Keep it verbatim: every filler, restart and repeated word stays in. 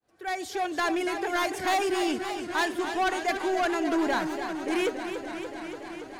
That militarized Haiti and supported the coup in Honduras. It is